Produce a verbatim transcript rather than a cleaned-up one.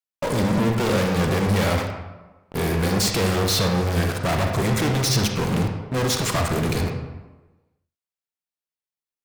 en udbedring af den her øh, vandskade, som øh, var der på indflytningstidspunktet, når du skal fraflytte igen.